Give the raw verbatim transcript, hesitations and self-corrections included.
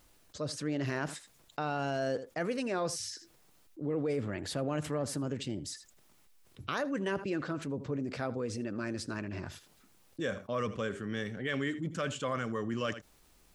plus three and a half. Uh, everything else, we're wavering. So I want to throw out some other teams. I would not be uncomfortable putting the Cowboys in at minus nine and a half. Yeah, auto play for me. Again, we, we touched on it where we like